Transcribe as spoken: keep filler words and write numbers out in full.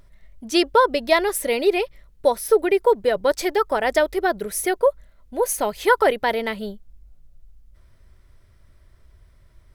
ଜୀବବିଜ୍ଞାନ ଶ୍ରେଣୀରେ ପଶୁଗୁଡ଼ିକୁ ବ୍ୟବଚ୍ଛେଦ କରାଯାଉଥିବା ଦୃଶ୍ୟକୁ ମୁଁ ସହ୍ୟ କରିପାରେ ନାହିଁ।